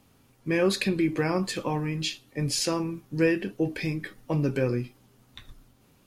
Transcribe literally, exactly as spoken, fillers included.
Males can be brown to orange and some red or pink on the belly.